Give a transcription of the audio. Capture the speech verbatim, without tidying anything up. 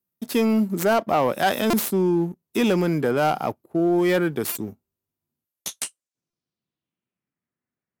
cikin zaɓa wa ‘ya'yansu ilimin da za a koyar da su.